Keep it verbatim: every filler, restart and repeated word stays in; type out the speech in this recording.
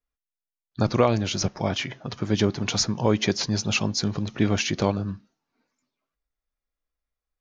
Naturalnie, że zapłaci — odpowiedział tymczasem ojciec nieznoszącym wątpliwości tonem.